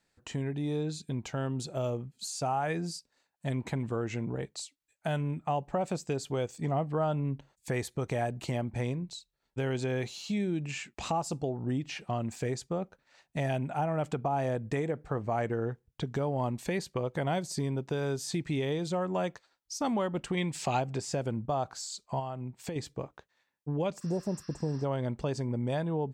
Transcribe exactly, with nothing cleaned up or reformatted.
opportunity is in terms of size and conversion rates. And I'll preface this with, you know, I've run Facebook ad campaigns. There is a huge possible reach on Facebook, and I don't have to buy a data provider to go on Facebook. And I've seen that the C P As are like somewhere between five to seven bucks on Facebook. What's the difference between going and placing the manual